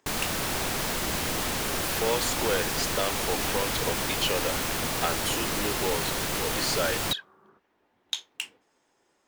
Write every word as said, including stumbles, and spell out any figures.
Four squares stand for front of each other and two blue balls for the side.